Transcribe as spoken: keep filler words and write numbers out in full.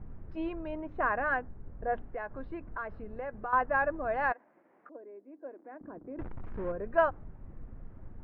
ची मिन शारांत रस्त्या कुशीक आशिल्ले बाजार म्हळ्यार खरेदी करप्यां खातीर स्वर्ग.